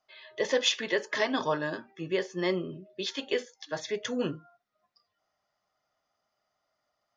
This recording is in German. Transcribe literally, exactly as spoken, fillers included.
Deshalb spielt es keine Rolle, wie wir es nennen, wichtig ist, was wir tun.